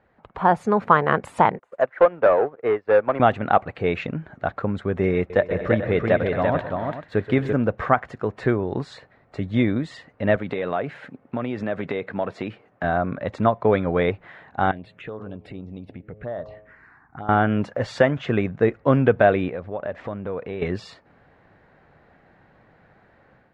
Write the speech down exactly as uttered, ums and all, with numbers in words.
Personal Finance Sense. Fundo is a money management application that comes with a, de- a prepaid debit card. So it gives them the practical tools to use in everyday life. Money is an everyday commodity. Um, it's not going away, and children and teens need to be prepared. And essentially, the underbelly of what Edfundo is